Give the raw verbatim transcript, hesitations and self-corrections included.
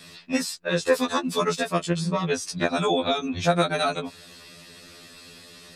Ist äh, Stefan Hanf oder Stefan, schön, dass du da bist. Ja, hallo, ähm, ich habe ja keine Ahnung.